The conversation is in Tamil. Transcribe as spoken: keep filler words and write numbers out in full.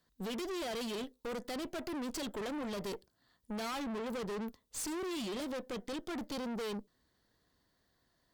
விடுதி அறையில் ஒரு தனிப்பட்ட நீச்சல் குளம் உள்ளது. நாள் முழுவதும் சூரிய இளவெப்பத்தில் படுத்திருந்தேன்.